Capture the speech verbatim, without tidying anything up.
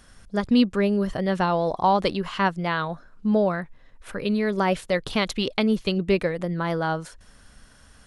Let me bring with an avowal all that you have now, more, for in your life there can't be anything bigger than my love.